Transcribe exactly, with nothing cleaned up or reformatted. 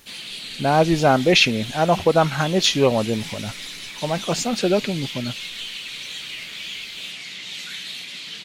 نه عزیزم بشینین، الان خودم همه چی رو آماده میکنم. کمک خواستم صداتون میکنم.